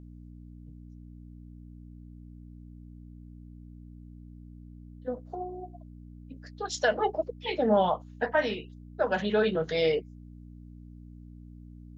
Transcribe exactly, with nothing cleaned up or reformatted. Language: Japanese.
旅行行くとしたら、まあ、国内でも、やっぱり、人が広いので、